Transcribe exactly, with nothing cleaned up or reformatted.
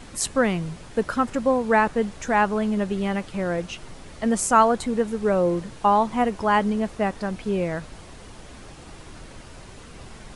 Spring, the comfortable, rapid traveling in a Vienna carriage, and the solitude of the road all had a gladdening effect on Pierre.